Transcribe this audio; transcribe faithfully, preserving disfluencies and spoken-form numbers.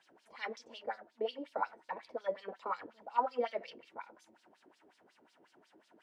Time to take our baby frog back to live in the pond with all the other baby frogs.